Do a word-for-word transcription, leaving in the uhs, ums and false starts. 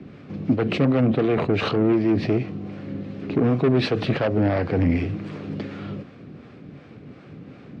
बच्चों के मुतालिक खुशखबरी दी थी कि उनको भी सच्ची ख्वाब में आया करेंगी।